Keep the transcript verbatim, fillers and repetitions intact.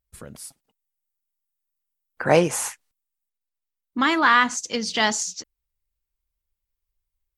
difference. Grace. My last is just